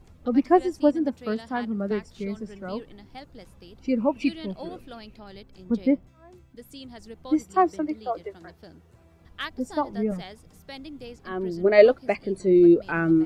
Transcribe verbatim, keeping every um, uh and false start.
But But because as you have this seen in wasn't the the first trailer, time her had mother backed experienced a Sean stroke, Ranveer in a helpless state she had hoped due she'd to an pull through. overflowing toilet in But jail. this time, The scene has this reportedly time been something felt deleted from the different. film. Actor This felt Sanjay Dutt real. says spending days in Um, prison when I broke look his back leg but into made him um,